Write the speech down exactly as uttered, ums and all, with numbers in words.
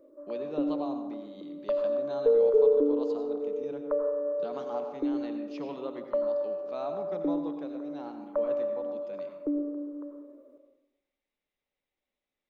ودي ده طبعا بي بيخلينا يعني بيوفر لي فرص عمل كتيرة زي ما احنا عارفين يعني الشغل ده بيكون مطلوب. فممكن برضه تكلميني عن هواياتك برضه التانية.